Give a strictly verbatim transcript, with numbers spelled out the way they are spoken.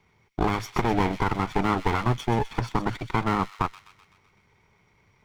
La estrella internacional de la noche es la mexicana Pac.